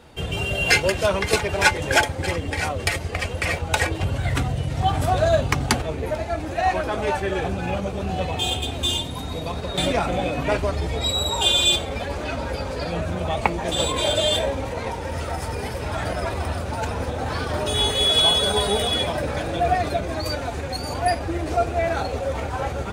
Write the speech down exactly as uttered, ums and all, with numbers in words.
बोलता हमको कितना मिलेगा?